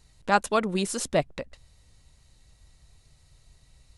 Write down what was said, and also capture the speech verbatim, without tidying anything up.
That's what we suspected.